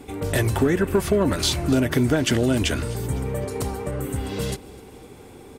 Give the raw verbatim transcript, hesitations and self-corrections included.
and greater performance than a conventional engine.